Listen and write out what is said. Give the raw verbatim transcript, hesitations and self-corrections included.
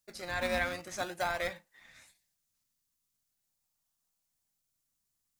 Cucinare è veramente salutare.